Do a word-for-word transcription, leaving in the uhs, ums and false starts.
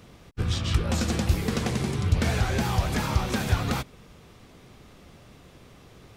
It's just a game.